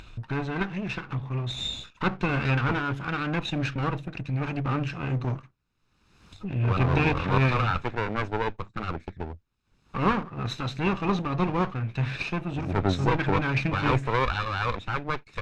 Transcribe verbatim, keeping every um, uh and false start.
كذا، لا هي شقة وخلاص. حتى يعني أنا أنا عن نفسي مش معارض فكرة إن الواحد يبقى عنده شقة إيجار آه، في بداية وانا حياة. على فكره الناس بدات تقتنع بالفكر ده. اه اصل اصل هي خلاص بقى ده الواقع، انت شايف الظروف ده الاقتصادية اللي بالظبط احنا بقى عايشين فيها. وعايز تغير، عاوز- عاوز- مش عاجبك